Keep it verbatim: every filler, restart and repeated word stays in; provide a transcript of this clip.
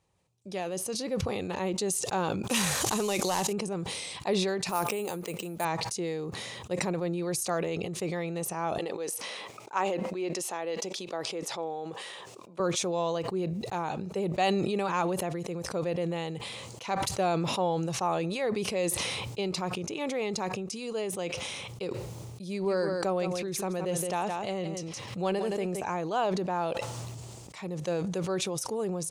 Yeah, that's such a good point. And I just, um, I'm like laughing because I'm, as you're talking, I'm thinking back to like kind of when you were starting and figuring this out. And it was, I had, we had decided to keep our kids home virtual. Like we had, um, they had been, you know, out with everything with COVID and then kept them home the following year because in talking to Andrea and talking to you, Liz, like it, you were, were going, going through, through some, some of this, this stuff. stuff. And, and one of the things, things I loved about kind of the, the virtual schooling was